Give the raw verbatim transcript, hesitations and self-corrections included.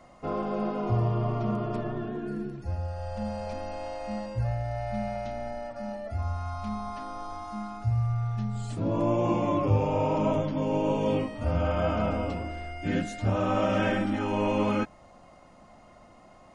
It's time you're